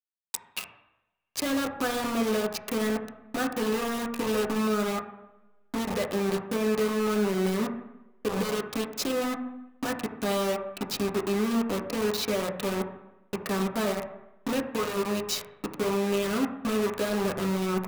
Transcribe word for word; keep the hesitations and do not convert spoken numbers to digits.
Cal apaya me loc ken ma kilwongo ki leb munu ni The Independent Monument obedo tic cing ma kipero kicibo inyim otel Sheraton i Kampala me pwoyo wic kuom nino ma Uganda onino